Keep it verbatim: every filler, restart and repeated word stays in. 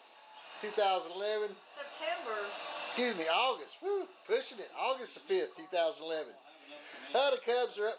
two thousand eleven. September. Excuse me, August. Woo, pushing it. August the fifth, two thousand eleven. Uh, the Cubs are up